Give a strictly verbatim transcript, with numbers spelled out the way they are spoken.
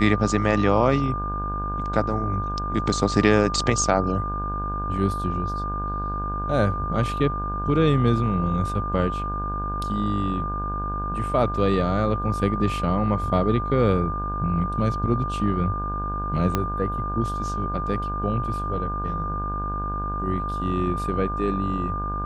iria fazer melhor e, e cada um. E o pessoal seria dispensável. Justo, justo. É, acho que é por aí mesmo, mano, nessa parte. Que, de fato, a I A ela consegue deixar uma fábrica muito mais produtiva. Mas até que custo isso, até que ponto isso vale a pena, né? Porque você vai ter ali